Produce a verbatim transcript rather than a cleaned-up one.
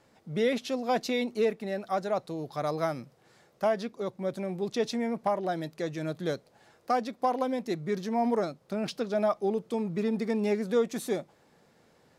беш жылға чейин эркинен ажыратуу каралган. Тажик өкмөтүнүн бул чечими парламентке жөнөтүлөт. Тажик парламенти бир жума мурун тынчтык жана улуттун биримдигин негиздөөчүсү